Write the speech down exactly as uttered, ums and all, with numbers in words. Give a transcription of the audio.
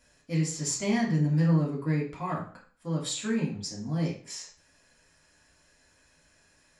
It is to stand in the middle of a great park full of streams and lakes.